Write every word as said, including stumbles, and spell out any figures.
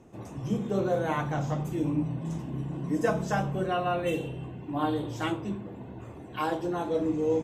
युद्ध गरेर आएका शक्तिहरू गिरिजा प्रसाद कोइरालाले उहाँले शान्ति आयोजना गर्नुभयो।